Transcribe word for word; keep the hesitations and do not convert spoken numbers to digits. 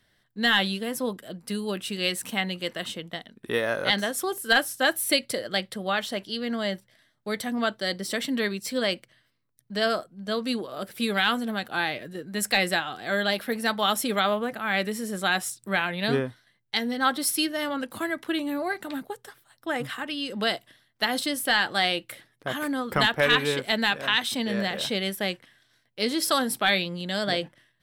nah, you guys will do what you guys can to get that shit done. Yeah. That's... And that's what's that's that's sick to like to watch. Like even with we're talking about the Destruction Derby too. Like they'll there'll be a few rounds and I'm like, all right, th- this guy's out. Or like for example, I'll see Rob. I'm like, all right, this is his last round, you know. Yeah. And then I'll just see them on the corner putting in work. I'm like, what the fuck? Like, how do you? But that's just that like that I don't know that passion and that yeah. passion yeah, and that yeah. shit is like it's just so inspiring, you know, like. Yeah.